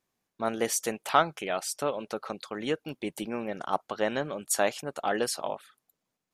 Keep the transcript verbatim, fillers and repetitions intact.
Man lässt den Tanklaster unter kontrollierten Bedingungen abrennen und zeichnet alles auf.